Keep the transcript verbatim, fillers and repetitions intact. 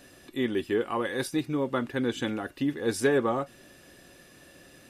ähnliche, aber er ist nicht nur beim Tennis Channel aktiv, er ist selber